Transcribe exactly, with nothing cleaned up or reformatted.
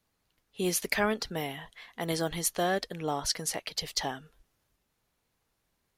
He is the current mayor and is on his third and last consecutive term.